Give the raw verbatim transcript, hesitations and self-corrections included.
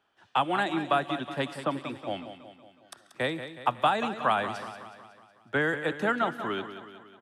I want to invite you to take something home. Okay? Abide in Christ, bear eternal fruit,